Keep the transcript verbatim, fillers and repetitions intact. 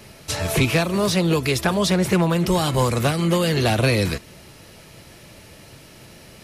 Fijarnos en lo que estamos en este momento abordando en la red.